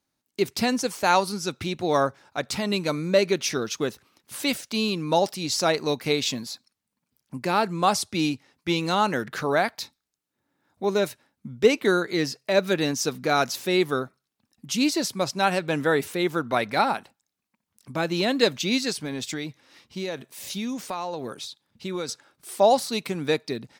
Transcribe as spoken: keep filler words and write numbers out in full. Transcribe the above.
If tens of thousands of people are attending a mega church with fifteen multi-site locations, God must be being honored, correct? Well, if bigger is evidence of God's favor, Jesus must not have been very favored by God. By the end of Jesus' ministry, he had few followers. He was falsely convicted,